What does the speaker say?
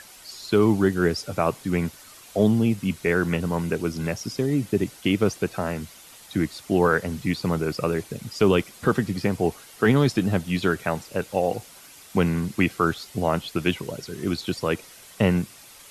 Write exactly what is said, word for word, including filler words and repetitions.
so rigorous about doing only the bare minimum that was necessary that it gave us the time to explore and do some of those other things. So like, perfect example, Brainoise didn't have user accounts at all when we first launched the visualizer. It was just like, and